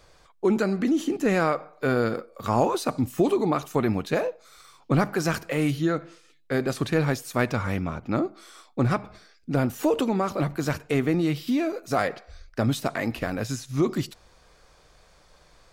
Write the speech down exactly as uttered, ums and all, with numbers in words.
Und dann bin ich hinterher äh, raus, habe ein Foto gemacht vor dem Hotel und habe gesagt, ey, hier, äh, das Hotel heißt Zweite Heimat, ne? Und habe da ein Foto gemacht und habe gesagt, ey, wenn ihr hier seid, da müsst ihr einkehren. Das ist wirklich